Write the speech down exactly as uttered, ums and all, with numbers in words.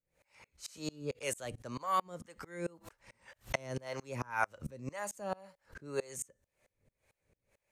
She is like the mom of the group. And then we have Vanessa, who is